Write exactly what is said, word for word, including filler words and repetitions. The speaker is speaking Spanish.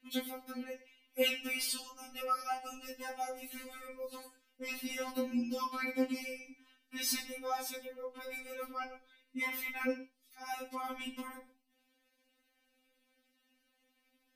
y al final cada por mí por